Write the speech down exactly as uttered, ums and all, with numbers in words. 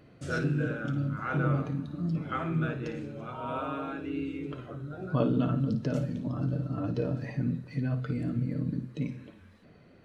وسلم على محمد وآل محمد واللعن الدائم على أعدائهم إلى قيام يوم الدين.